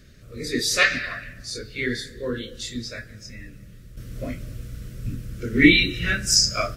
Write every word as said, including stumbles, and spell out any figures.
I guess we have second timing. So here's forty-two seconds in point three tenths of